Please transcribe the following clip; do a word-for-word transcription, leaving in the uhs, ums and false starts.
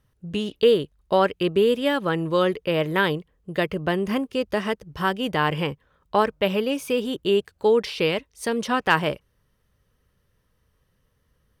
B ए और इबेरिया Oneworld airline गठबंधन के तहत भागीदार हैं और पहले से ही एक कोडशेयर समझौता है।